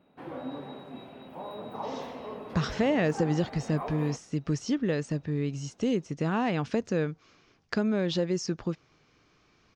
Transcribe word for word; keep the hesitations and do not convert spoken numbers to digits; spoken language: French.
Parfait, heu, ça veut dire que ça peut c'est possible, ça peut exister et cetera et en fait, heu, comme, heu, j'avais ce profil